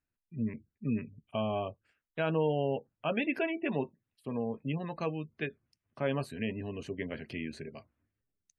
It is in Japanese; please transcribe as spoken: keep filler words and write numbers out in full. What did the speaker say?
うん、うん。ああ、いや、あの、アメリカにいても、その、日本の株って買えますよね。日本の証券会社経由すれば。